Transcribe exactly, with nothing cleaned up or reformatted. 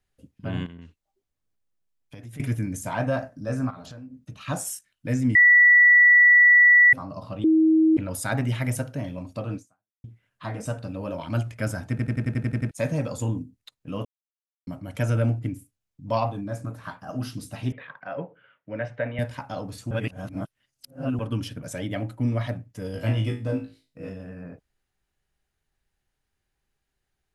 فاهم؟ امم. فدي فكره ان السعاده لازم علشان تتحس لازم يكون عن الاخرين. لو السعاده دي حاجه ثابته، يعني لو نفترض ان السعاده دي حاجه ثابته، اللي هو لو عملت كذا هتبقى، ساعتها هيبقى ظلم. اللي هو ما ما كذا ده ممكن بعض الناس ما تحققوش، مستحيل تحققه، وناس تانية تحققه بسهوله، برضه مش هتبقى سعيد. يعني ممكن يكون واحد غني جدا، آه،